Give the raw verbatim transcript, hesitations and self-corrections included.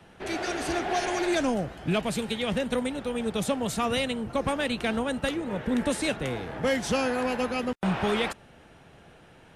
Quiñones en el cuadro boliviano. La pasión que llevas dentro, minuto a minuto. Somos A D N en Copa América noventa y uno punto siete. Beizaga va tocando.